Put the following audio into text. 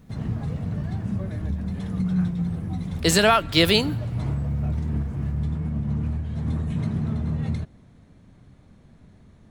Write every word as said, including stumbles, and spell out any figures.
Is it about giving?